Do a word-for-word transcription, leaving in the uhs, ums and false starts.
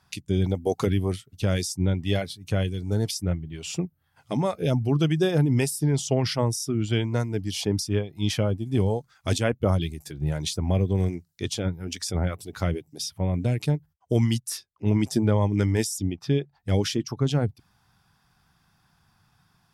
kitlelerine Boca River hikayesinden, diğer hikayelerinden hepsinden biliyorsun. Ama yani burada bir de hani Messi'nin son şansı üzerinden de bir şemsiye inşa edildi. O acayip bir hale getirdi. Yani işte Maradona'nın geçen önceki sene hayatını kaybetmesi falan derken o mit, o mitin devamında Messi miti, ya o şey çok acayipti.